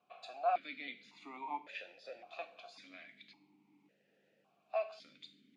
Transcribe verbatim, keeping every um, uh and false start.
To navigate through options and click to select. Exit.